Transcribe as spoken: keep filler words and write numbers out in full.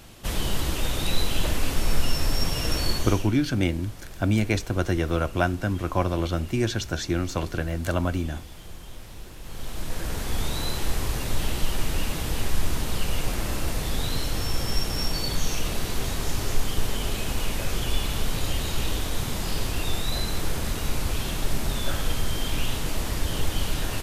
Però curiosament, a mi aquesta batalladora planta em recorda les antigues estacions del trenet de la Marina.